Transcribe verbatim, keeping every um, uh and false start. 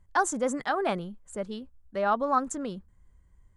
"Elsie doesn't own any," said he. "They all belong to me."